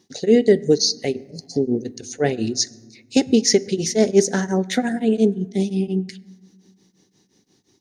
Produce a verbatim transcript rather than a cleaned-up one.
Included was a button with the phrase, "Hippy Sippy says I'll try anything."